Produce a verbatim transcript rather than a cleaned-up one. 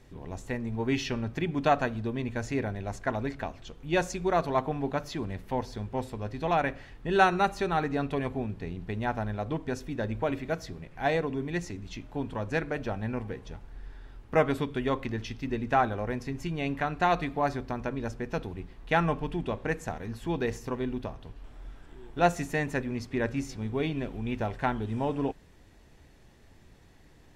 La standing ovation tributatagli domenica sera nella Scala del Calcio gli ha assicurato la convocazione e forse un posto da titolare nella nazionale di Antonio Conte, impegnata nella doppia sfida di qualificazione a Euro duemilasedici contro Azerbaigian e Norvegia. Proprio sotto gli occhi del C T dell'Italia, Lorenzo Insigne ha incantato i quasi ottantamila spettatori che hanno potuto apprezzare il suo destro vellutato. L'assistenza di un ispiratissimo Higuaín, unita al cambio di modulo,